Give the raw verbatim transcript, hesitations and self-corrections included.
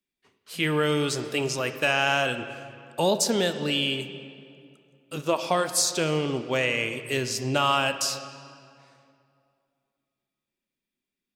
heroes and things like that. And ultimately, the Hearthstone way is not